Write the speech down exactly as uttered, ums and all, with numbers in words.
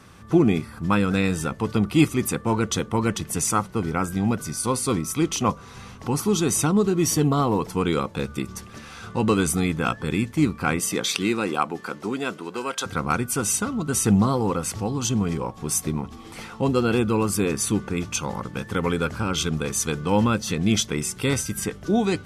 punih majoneza, potom kiflice, pogače, pogačice, saftovi, razni umaci, sosovi i slično, posluže samo da bi se malo otvorio apetit. Obavezno ide aperitiv, kajsija, šljiva, jabuka, dunja, dudovača, travarica, samo da se malo raspoložimo i opustimo. Onda na red dolaze supe i čorbe. Trebali da kažem da je sve domaće, ništa iz kesice, uvek